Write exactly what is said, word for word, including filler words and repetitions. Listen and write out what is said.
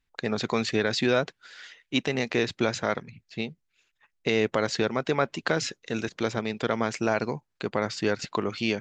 que no se considera ciudad, y tenía que desplazarme, ¿sí? Eh, para estudiar matemáticas, el desplazamiento era más largo que para estudiar psicología.